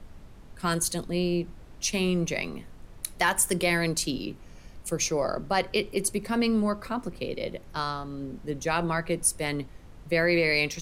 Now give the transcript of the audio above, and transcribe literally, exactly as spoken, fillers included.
constantly changing. That's the guarantee for sure. But it, it's becoming more complicated. Um, the job market's been very, very interesting.